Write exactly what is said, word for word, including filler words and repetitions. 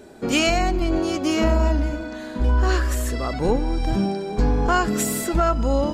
День недели, ах, свобода, ах, свобода.